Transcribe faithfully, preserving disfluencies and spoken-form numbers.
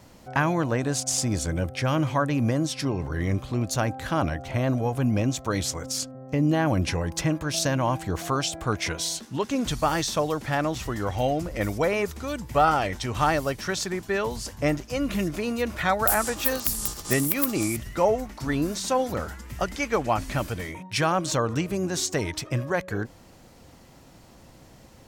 Our latest season of John Hardy men's jewelry includes iconic hand-woven men's bracelets. And now enjoy ten percent off your first purchase. Looking to buy solar panels for your home and wave goodbye to high electricity bills and inconvenient power outages? Then you need Go Green Solar, a gigawatt company. Jobs are leaving the state in record